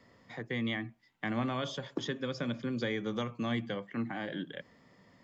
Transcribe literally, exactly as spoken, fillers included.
ناحيتين يعني. يعني وانا ارشح بشده مثلا فيلم زي ذا دارك نايت او فيلم